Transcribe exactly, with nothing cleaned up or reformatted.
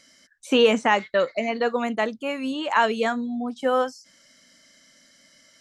Sí, exacto. En el documental que vi había muchos